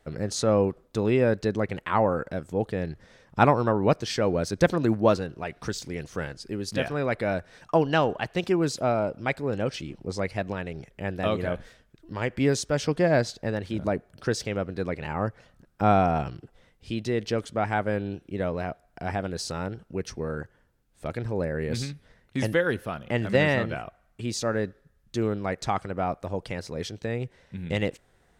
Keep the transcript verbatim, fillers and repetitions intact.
And so D'Elia did like an hour at Vulcan. I don't remember what the show was. It definitely wasn't like Chris Lee and Friends. It was definitely yeah. like a, oh no, I think it was uh, Michael Inoue was like headlining, and then, okay. you know, might be a special guest. And then he yeah. like, Chris came up and did like an hour. Um, he did jokes about having, you know, uh, having a son, which were fucking hilarious. Mm-hmm. He's and, very funny. And I mean, then no doubt. He started doing like talking about the whole cancellation thing, mm-hmm. and it